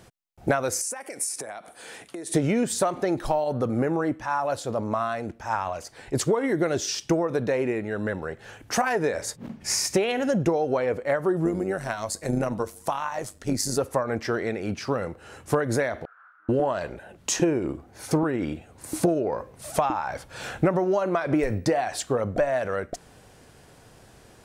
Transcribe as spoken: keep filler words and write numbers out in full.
Now the second step is to use something called the memory palace or the mind palace. It's where you're going to store the data in your memory. Try this. Stand in the doorway of every room in your house and number five pieces of furniture in each room. For example, one, two, three, four, five. Number one might be a desk or a bed or a